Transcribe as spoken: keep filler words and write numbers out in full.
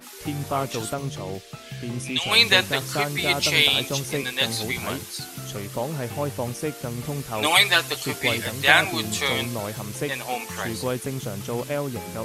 天花做燈槽，電視牆做格柵加燈帶裝飾更好睇。廚房係開放式更通透，雪櫃等家電做內嵌式，櫥櫃正常做 L 型夠。